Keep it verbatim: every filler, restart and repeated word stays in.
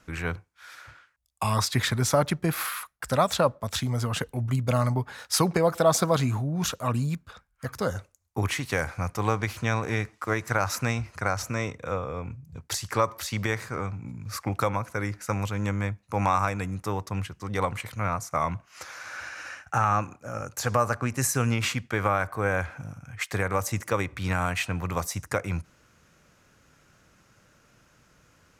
Takže... A z těch šedesáti piv, která třeba patří mezi vaše oblíbená, nebo jsou piva, která se vaří hůř a líp? Jak to je? Určitě. Na tohle bych měl i takový krásný, krásný uh, příklad, příběh uh, s klukama, který samozřejmě mi pomáhají. Není to o tom, že to dělám všechno já sám. A uh, třeba takový ty silnější piva, jako je dvacet čtyři vypínač nebo dvacet Imp.